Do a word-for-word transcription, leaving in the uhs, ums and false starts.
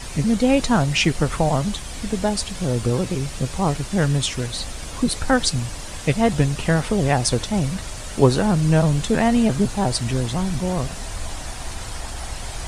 In the daytime she performed, to the best of her ability, the part of her mistress, whose person, it had been carefully ascertained, was unknown to any of the passengers on board.